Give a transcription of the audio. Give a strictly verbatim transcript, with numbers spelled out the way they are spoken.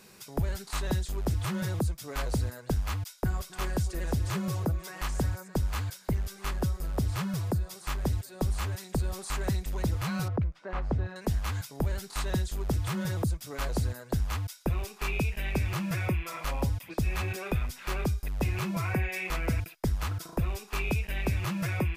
Wind changed with the dreams and present. Now twisted to the man. In the middle of the strange, so strange, so strange when you're out confessing. Wind changed with the dreams and present. Don't be hanging around my heart within a truck in a wire. Don't be hanging around.